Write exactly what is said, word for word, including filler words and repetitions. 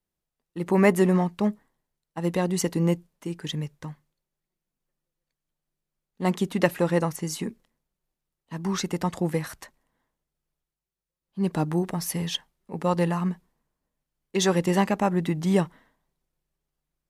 Les pommettes et le menton avaient perdu cette netteté que j'aimais tant. L'inquiétude affleurait dans ses yeux. La bouche était entr'ouverte. Il n'est pas beau, pensais-je, au bord des larmes, et j'aurais été incapable de dire